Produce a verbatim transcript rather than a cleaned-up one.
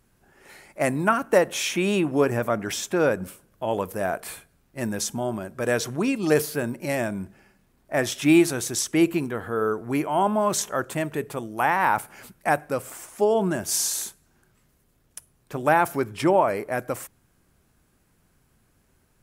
And not that she would have understood all of that in this moment, but as we listen in, as Jesus is speaking to her, we almost are tempted to laugh at the fullness, to laugh with joy at the